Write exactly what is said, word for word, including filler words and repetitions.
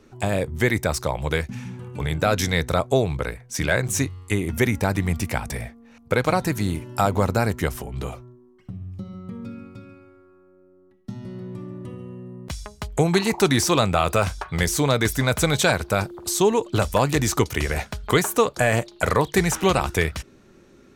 È Verità Scomode, un'indagine tra ombre, silenzi e verità dimenticate. Preparatevi a guardare più a fondo. Un biglietto di sola andata, nessuna destinazione certa, solo la voglia di scoprire. Questo è Rotte Inesplorate.